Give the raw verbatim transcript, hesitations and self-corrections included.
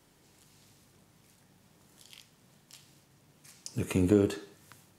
Looking good.